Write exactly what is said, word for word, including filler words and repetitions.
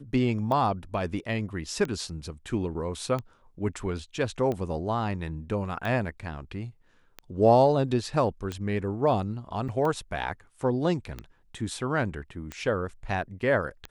being mobbed by the angry citizens of Tularosa, which was just over the line in Dona Ana County, Wall and his helpers made a run on horseback for Lincoln to surrender to Sheriff Pat Garrett,